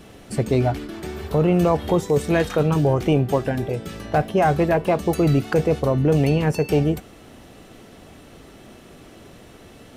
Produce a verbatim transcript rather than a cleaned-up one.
सकेगा। और in dog को सोशलाइज करना बहुत ही इम्पोर्टेंट है ताकि आगे जाके आपको कोई दिक्कत या प्रॉब्लम नहीं आ सकेगी।